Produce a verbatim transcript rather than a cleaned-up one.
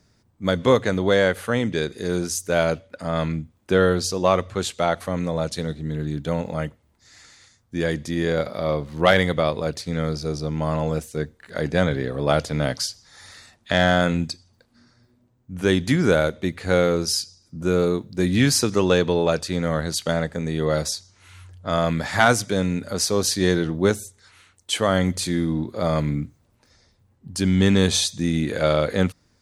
My book and the way I framed it is that um, there's a lot of pushback from the Latino community who don't like the idea of writing about Latinos as a monolithic identity or Latinx. And they do that because the the use of the label Latino or Hispanic in the U S um, has been associated with trying to um, diminish the uh, influence